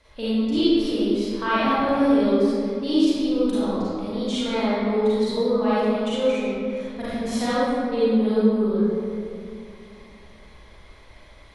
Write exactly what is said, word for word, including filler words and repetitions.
In deep caves, high up on the hills, these people dwelt, and each man ruled his own wife and children, but himself knew no ruler.